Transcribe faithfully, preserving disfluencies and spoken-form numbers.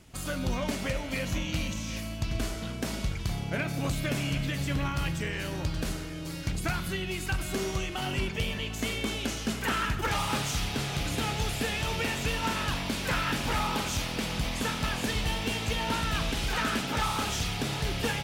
Se mu hloupě uvěříš, nad postelí, kde tě mlátil, ztrácí význam svůj malý bílý kříž. Tak proč znovu si uvěřila? Tak proč sama si nevěděla? Tak proč